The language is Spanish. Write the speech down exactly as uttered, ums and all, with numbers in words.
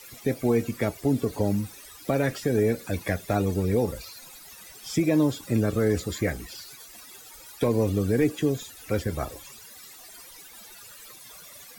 poética punto com para acceder al catálogo de obras. Síganos en las redes sociales. Todos los derechos reservados.